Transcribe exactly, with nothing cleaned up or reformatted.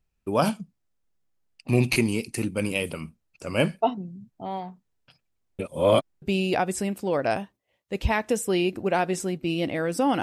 الوهم ممكن يقتل بني آدم. تمام. فاهم. اه اه be obviously in Florida. The Cactus League would obviously be in Arizona.